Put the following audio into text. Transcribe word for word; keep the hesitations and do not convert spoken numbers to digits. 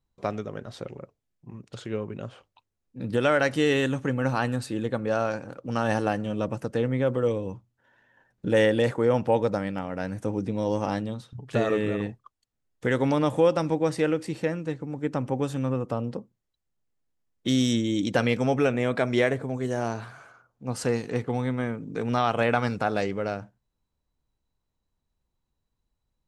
Bastante también hacerlo. Mm, No sé qué opinas. Yo la verdad que los primeros años sí le cambiaba una vez al año la pasta térmica, pero le, le descuido un poco también ahora en estos últimos dos años. Claro, claro. Eh, pero como no juego tampoco hacía lo exigente, es como que tampoco se nota tanto. Y, y también como planeo cambiar, es como que ya, no sé, es como que me, una barrera mental ahí para...